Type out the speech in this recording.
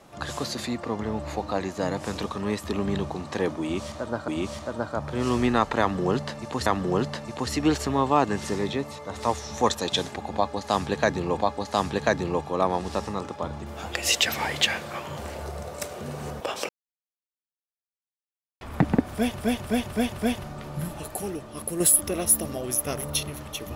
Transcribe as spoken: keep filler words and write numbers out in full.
Cred că o să fie problemă cu focalizarea pentru că nu este lumină cum trebuie. Dar dacă, dar dacă aprind lumina prea mult, e posibil, mult, e posibil să mă vad, înțelegeți? Dar stau forță aici după copacul ăsta, am plecat din loc. Copacul ăsta am plecat din locul ăla, m-am mutat în altă parte. Am găsit ceva aici. Ve, ve, ve, ve, ve. Acolo, acolo o sută la sută am auzit, dar cineva ceva.